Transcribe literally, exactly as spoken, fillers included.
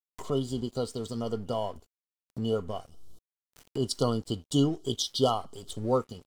crazy because there's another dog nearby. It's going to do its job. It's working.